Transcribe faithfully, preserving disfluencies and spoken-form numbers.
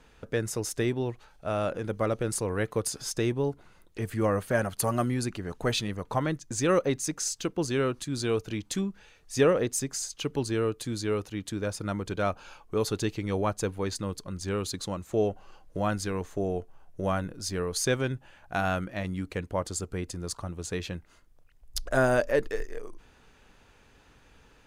Pencil stable, uh, in the Bala Pencil Records stable. If you are a fan of Tsonga music, if you have a question, if you have a comment, zero eight six, zero zero zero, two zero three two, zero eight six, zero zero zero, two zero three two. That's the number to dial. We're also taking your WhatsApp voice notes on zero six one four, one zero four, one zero seven, um, and you can participate in this conversation. Uh, and, uh,